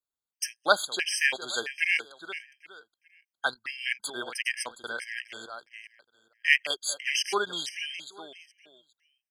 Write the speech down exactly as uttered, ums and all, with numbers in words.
left position and to be able to get something out. It's one of these goals.